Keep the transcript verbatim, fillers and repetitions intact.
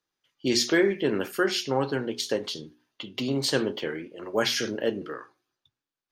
He is buried in the First Northern Extension to Dean Cemetery in western Edinburgh.